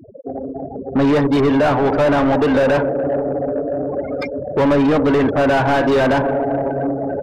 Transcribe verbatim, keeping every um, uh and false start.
من يهده الله فلا مضل له ومن يضلل فلا هادي له